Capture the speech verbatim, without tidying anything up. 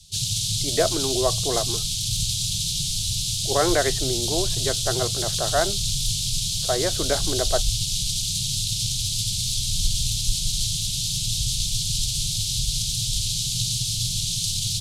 tidak menunggu waktu lama. Kurang dari seminggu sejak tanggal pendaftaran, saya sudah mendapat